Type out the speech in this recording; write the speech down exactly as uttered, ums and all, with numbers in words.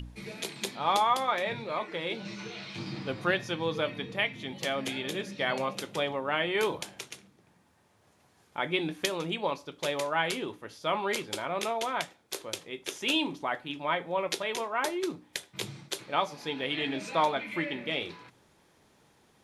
Oh, and okay. The principles of detection tell me that this guy wants to play with Ryu. I get the feeling he wants to play with Ryu for some reason. I don't know why, but it seems like he might want to play with Ryu. It also seemed that he didn't install that freaking game.